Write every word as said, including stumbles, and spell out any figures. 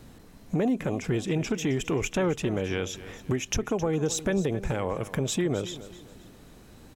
Many countries introduced austerity measures which took away the spending power of consumers.